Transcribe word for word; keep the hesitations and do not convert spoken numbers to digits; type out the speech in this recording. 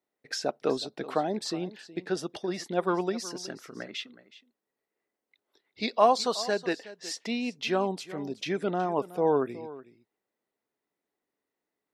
except those at the crime scene, because the police never released this information. He also said that Steve Jones from the Juvenile Authority